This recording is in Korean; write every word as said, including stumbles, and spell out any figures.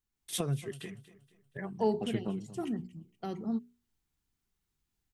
추천해 줄게. 내가 한번 어, 봐줄 그래. 건데. 추천해줘. 나도 한